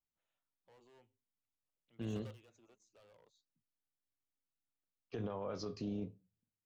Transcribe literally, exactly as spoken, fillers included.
Aber so, wie schaut da Mhm. die ganze Gesetzeslage aus? Genau, also die